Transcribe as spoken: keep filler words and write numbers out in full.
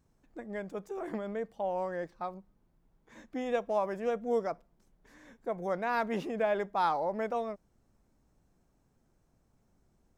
แต่เงินชดเชยมันไม่พอไงครับพี่จะพอไปช่วยพูดกับกับหัวหน้าพี่ได้หรือเปล่าไม่ต้อง